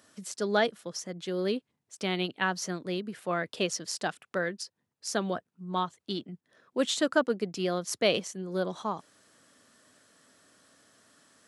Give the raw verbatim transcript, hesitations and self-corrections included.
"It's delightful," said Julie, standing absently before a case of stuffed birds, somewhat moth-eaten, which took up a good deal of space in the little hall.